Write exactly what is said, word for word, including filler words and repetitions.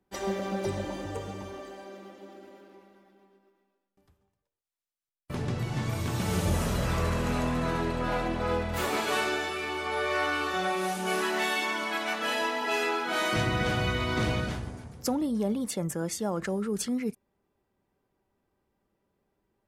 总理严厉谴责西澳洲入侵日